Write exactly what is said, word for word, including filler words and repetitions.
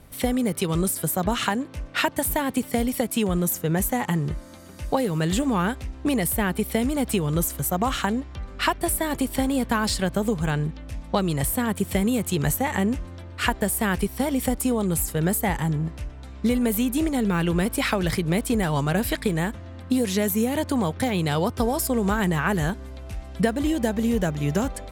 الثامنة والنصف صباحاً حتى الساعة الثالثة والنصف مساءً، ويوم الجمعة من الساعة الثامنة والنصف صباحاً حتى الساعة الثانية عشرة ظهراً، ومن الساعة الثانية مساءً حتى الساعة الثالثة والنصف مساءً. للمزيد من المعلومات حول خدماتنا ومرافقنا يرجى زيارة موقعنا والتواصل معنا على دبليو دبليو دبليو دوت